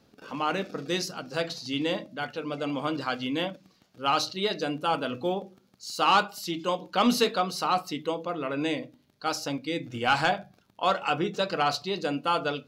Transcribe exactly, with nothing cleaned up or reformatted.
हमारे प्रदेश अध्यक्ष जी ने, डॉक्टर मदन मोहन झा जी ने राष्ट्रीय जनता दल को सात सीटों, कम से कम सात सीटों पर लड़ने का संकेत दिया है और अभी तक राष्ट्रीय जनता दल